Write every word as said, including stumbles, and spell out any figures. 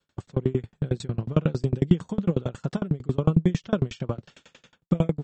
رفتار جانور زندگی خود را در خطر می‌گذارند بیشتر می‌شود.